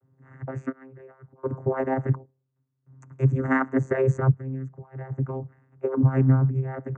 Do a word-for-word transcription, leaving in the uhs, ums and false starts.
Assign they are quote, quite ethical. If you have to say something is quite ethical, it might not be ethical.